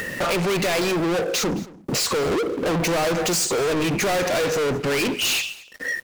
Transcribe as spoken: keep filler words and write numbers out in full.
every day you walked to school or drove to school and you drove over a bridge,